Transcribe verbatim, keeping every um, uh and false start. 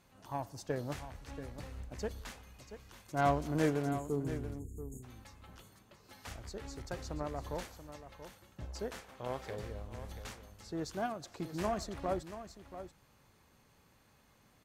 half the steering wheel, half the steering wheel. That's it, that's it. Now manoeuvre them, manoeuvre them through. That's it, so take some of that luck off, some of that luck off. That's it. Oh, okay, yeah, okay. Yeah. See us now, it's keep nice and close, nice and close.